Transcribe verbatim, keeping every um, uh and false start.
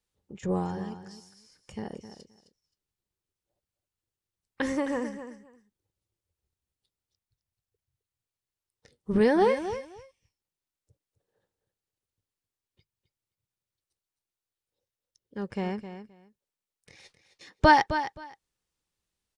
drugs, cause really? Okay. But but